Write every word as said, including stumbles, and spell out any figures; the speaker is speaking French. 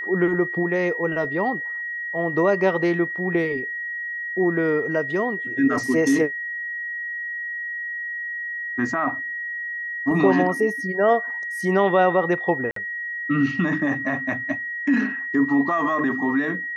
le, le poulet ou la viande, on doit garder le poulet ou le, la viande. C'est c'est C'est ça. Vous pour mangez. commencer, sinon, sinon on va avoir des problèmes. Et pourquoi avoir des problèmes?